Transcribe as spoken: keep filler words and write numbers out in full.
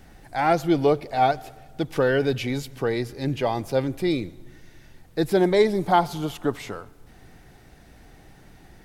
as we look at the prayer that Jesus prays in John seventeen. It's an amazing passage of Scripture.